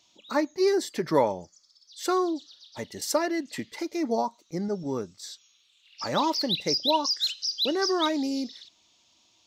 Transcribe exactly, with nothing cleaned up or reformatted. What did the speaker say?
ideas to draw, so I decided to take a walk in the woods. I often take walks whenever I need